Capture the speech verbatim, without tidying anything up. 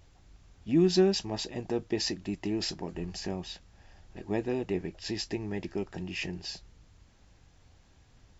users must enter basic details about themselves like whether they have existing medical conditions